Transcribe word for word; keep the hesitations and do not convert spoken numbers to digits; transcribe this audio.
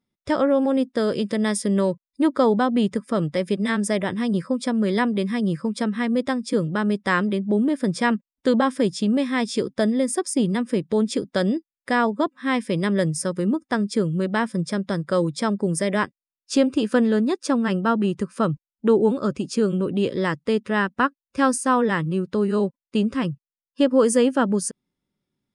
Theo Euromonitor International, nhu cầu bao bì thực phẩm tại Việt Nam giai đoạn hai nghìn không trăm mười lăm đến hai nghìn không trăm hai mươi tăng trưởng ba mươi tám đến bốn mươi phần trăm, từ ba phẩy chín mươi hai triệu tấn lên xấp xỉ năm phẩy bốn triệu tấn, cao gấp hai phẩy năm lần so với mức tăng trưởng mười ba phần trăm toàn cầu trong cùng giai đoạn. Chiếm thị phần lớn nhất trong ngành bao bì thực phẩm, đồ uống ở thị trường nội địa là Tetra Pak, theo sau là New Toyo, Tín Thành. Hiệp hội Giấy và Bột